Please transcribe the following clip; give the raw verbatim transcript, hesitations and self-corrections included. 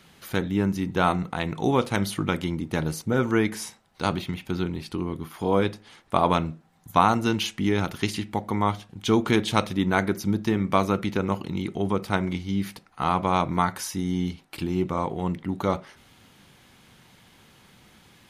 verlieren sie dann einen Overtime-Thriller gegen die Dallas Mavericks. Da habe ich mich persönlich drüber gefreut. War aber ein Wahnsinnsspiel, hat richtig Bock gemacht. Jokic hatte die Nuggets mit dem Buzzerbeater noch in die Overtime gehievt, aber Maxi, Kleber und Luka